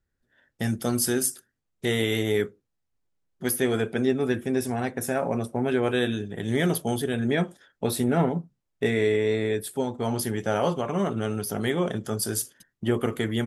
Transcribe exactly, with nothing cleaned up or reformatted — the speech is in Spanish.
Entonces, eh, pues te digo, dependiendo del fin de semana que sea, o nos podemos llevar el, el mío, nos podemos ir en el mío, o si no, eh, supongo que vamos a invitar a Osvar, ¿no? A nuestro amigo. Entonces, yo creo que bien